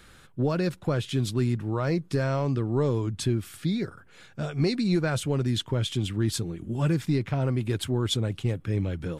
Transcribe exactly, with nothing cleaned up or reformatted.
What if questions lead right down the road to fear? Uh, maybe you've asked one of these questions recently. What if the economy gets worse and I can't pay my bills?